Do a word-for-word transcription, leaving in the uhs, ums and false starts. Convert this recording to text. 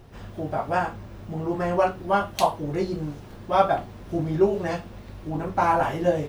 กูแบบว่ามึงรู้ไหมว่าว่าพอกูได้ยินว่าแบบกูมีลูกนะกูน้ำตาไหลเลย